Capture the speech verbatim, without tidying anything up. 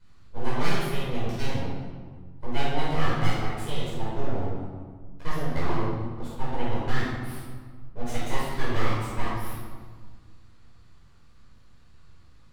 But the last statement came, and then went out by taxi to the hall. Cousin Tom was opening a box, which had just come by its desk.